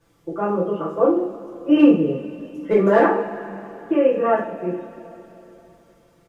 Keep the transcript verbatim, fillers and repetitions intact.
που κάνουμε τόσο χρόνια, ήδη σήμερα και η δράση της